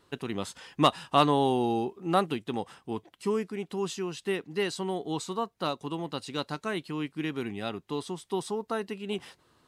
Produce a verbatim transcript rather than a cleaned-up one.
ております。まあ、あのなんといっても教育に投資をしてでその育った子どもたちが高い教育レベルにあるとそうすると相対的に